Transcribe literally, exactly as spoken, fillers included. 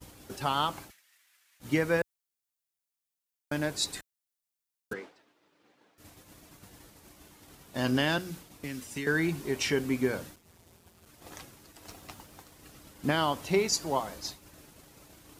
the top, give it minutes to create. And then, in theory, it should be good. Now, taste-wise,